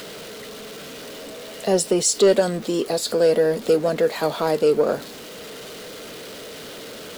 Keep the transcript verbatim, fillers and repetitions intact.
As they stood on the escalator, they wondered how high they were.